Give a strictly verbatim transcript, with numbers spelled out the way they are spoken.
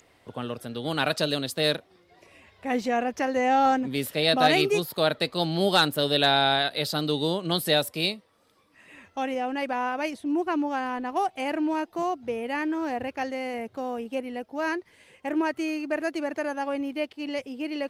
Urkoan lortzen dugun, arratsaldeon Ester. Kaixo, arratsaldeon. Bizkaia eta Gipuzko arteko mugan zaudela esan dugu, non zehazki? Hori da, unai, ba, bai, muga-muga nago, Ermuako Berano errekaldeko igerilekuan. Ermuatik bertatik bertara dagoen igerilekuan